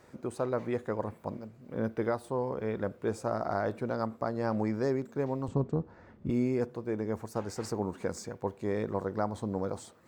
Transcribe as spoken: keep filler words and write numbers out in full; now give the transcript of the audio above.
de usar las vías que corresponden. En este caso, eh, la empresa ha hecho una campaña muy débil, creemos nosotros, y esto tiene que fortalecerse con urgencia, porque los reclamos son numerosos.